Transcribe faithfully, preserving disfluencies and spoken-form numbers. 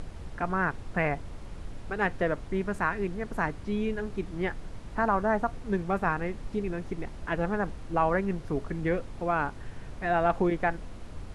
ก็มากแต่มันอาจจะแบบมีภาษาอื่นเนี่ยภาษาจีนอังกฤษเนี่ยถ้าเราได้สักหนึ่งภาษาในจีนหรืออังกฤษเนี่ยอาจจะทำให้แบบเราได้เงินสูงขึ้นเยอะเพราะว่าเวลาเราคุยกัน